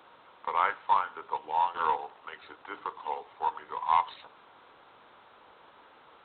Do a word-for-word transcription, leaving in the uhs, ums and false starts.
but I find that the long arrow makes it difficult for me to option.